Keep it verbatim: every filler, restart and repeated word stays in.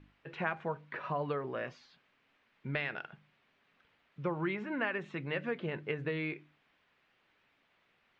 a tap for colorless mana. The reason that is significant is they